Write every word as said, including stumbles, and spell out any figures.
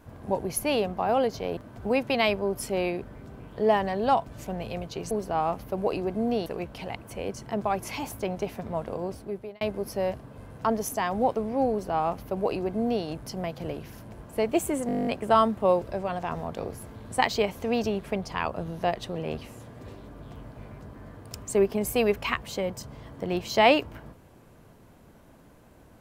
what we see in biology. We've been able to learn a lot from the images are for what you would need that we've collected, and by testing different models we've been able to understand what the rules are for what you would need to make a leaf. So this is an example of one of our models. It's actually a three D printout of a virtual leaf. So we can see we've captured the leaf shape,